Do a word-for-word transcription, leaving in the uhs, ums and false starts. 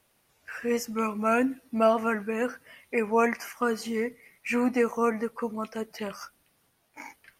Chris Berman, Marv Albert et Walt Frazier jouent des rôles de commentateurs.